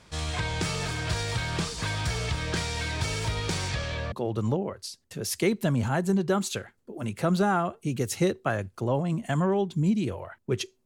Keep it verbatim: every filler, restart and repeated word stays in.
Golden Lords. To escape them, he hides in a dumpster. But when he comes out, he gets hit by a glowing emerald meteor, which